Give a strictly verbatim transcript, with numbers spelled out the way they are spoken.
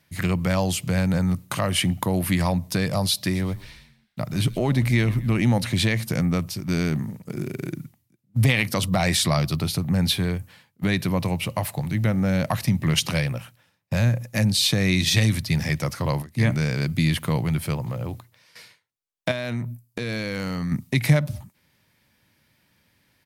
rebels ben en kruising Covey hanteer. Nou, dat is ooit een keer door iemand gezegd en dat de, uh, werkt als bijsluiter. Dus dat mensen weten wat er op ze afkomt. Ik ben uh, achttien plus trainer. Hè? N C zeventien heet dat, geloof ik, ja. In de bioscoop, in de film ook. En uh, ik heb